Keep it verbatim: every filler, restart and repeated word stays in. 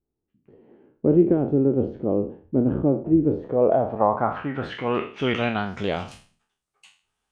Wedi gadael yr ysgol, mynychodd Brifysgol Efrog a Phrifysgol Ddwyrain Anglia.